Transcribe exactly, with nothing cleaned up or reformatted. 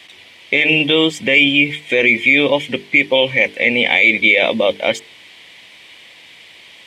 In those days, very few of the people had any idea about us.